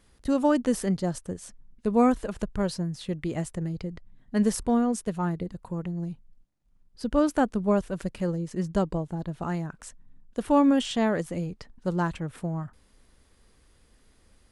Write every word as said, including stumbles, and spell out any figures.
To avoid this injustice, the worth of the persons should be estimated, and the spoils divided accordingly. Suppose that the worth of Achilles is double that of Ajax. The former's share is eight, the latter four.